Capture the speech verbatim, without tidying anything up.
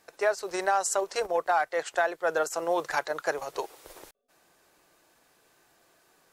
અત્યાર સુધીના સૌથી મોટા ટેક્સટાઇલ પ્રદર્શનનું ઉદ્ઘાટન કર્યું હતું।